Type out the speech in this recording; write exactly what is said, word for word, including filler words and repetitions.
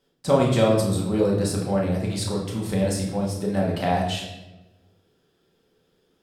Tony Jones was really disappointing. I think he scored two fantasy points, didn't have a catch.